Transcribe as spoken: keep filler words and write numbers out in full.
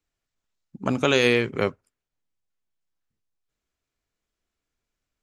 มันก็เลยแบบ